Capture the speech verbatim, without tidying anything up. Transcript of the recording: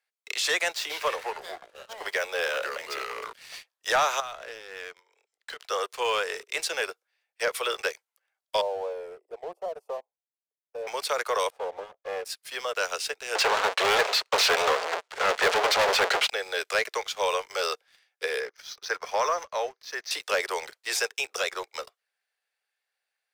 cirka en time for nu, på skulle vi gerne øh, ringe til. Jeg har øh, købt noget på øh, internettet her forleden dag, og øh, jeg modtager det så. Jeg modtager det godt op for mig, at firmaet, der har sendt det her til mig, har glemt at sende noget. Jeg har fået mig til at købe sådan en øh, drikkedunksholder med øh, selve holderen og til ti drikkedunke. De har sendt en drikkedunk med.